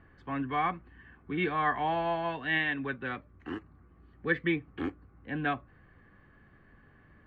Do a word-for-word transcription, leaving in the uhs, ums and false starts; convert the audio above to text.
SpongeBob. We are all in with the Wish Me and the